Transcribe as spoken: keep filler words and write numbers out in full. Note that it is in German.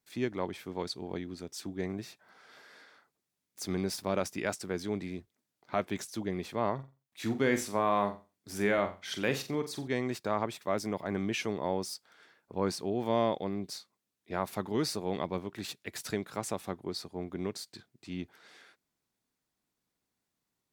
vier, glaube ich, für Voice-over-User zugänglich. Zumindest war das die erste Version, die halbwegs zugänglich war. Cubase war sehr schlecht nur zugänglich. Da habe ich quasi noch eine Mischung aus Voice-over und ja, Vergrößerung, aber wirklich extrem krasser Vergrößerung genutzt, die